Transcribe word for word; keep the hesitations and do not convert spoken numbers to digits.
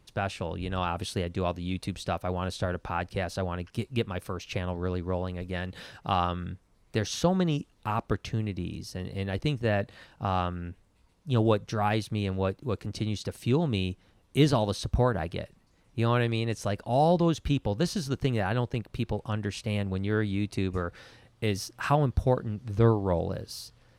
special. You know, obviously I do all the YouTube stuff. I want to start a podcast. I want to get, get my first channel really rolling again. Um, there's so many opportunities. And, and I think that, um, you know, what drives me and what, what continues to fuel me is all the support I get. You know what I mean? It's like all those people. This is the thing that I don't think people understand when you're a YouTuber, is how important their role is.